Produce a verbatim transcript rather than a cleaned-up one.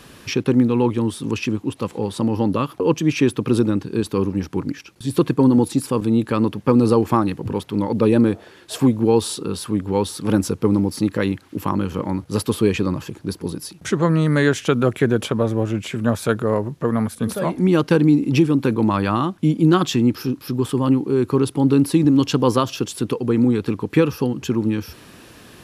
się terminologią z właściwych ustaw o samorządach. Oczywiście jest to prezydent, jest to również burmistrz. Z istoty pełnomocnictwa wynika no, to pełne zaufanie po prostu. No, oddajemy swój głos, swój głos w ręce pełnomocnika i ufamy, że on zastosuje się do naszych dyspozycji. Przypomnijmy jeszcze, do kiedy trzeba złożyć wniosek o pełnomocnictwo? Tutaj mija termin dziewiątego maja i inaczej niż przy, przy głosowaniu korespondencyjnym no, trzeba zastrzec, czy to obejmuje tylko pierwszą, czy również